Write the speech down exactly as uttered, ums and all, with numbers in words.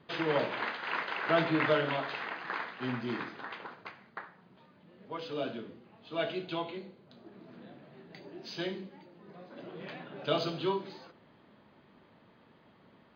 Sure. Thank you very much indeed. What shall I do? Shall I keep talking? Sing? Tell some jokes?